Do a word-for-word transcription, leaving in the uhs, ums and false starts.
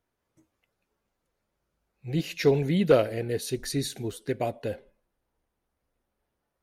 Nicht schon wieder eine Sexismusdebatte!